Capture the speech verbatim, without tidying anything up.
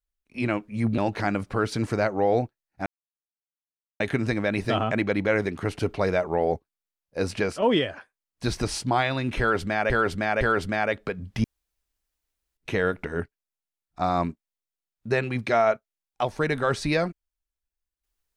you know, you know, kind of person for that role. And I couldn't think of anything, uh-huh. anybody better than Chris to play that role as just, oh yeah, just the smiling, charismatic, charismatic, charismatic, but deep character. Um, then we've got Alfredo Garcia,